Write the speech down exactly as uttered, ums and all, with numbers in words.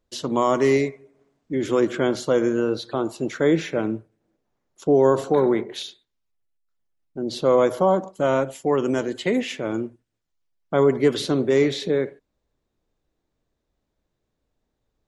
Samadhi, usually translated as concentration, for four weeks. And so I thought that for the meditation, I would give some basic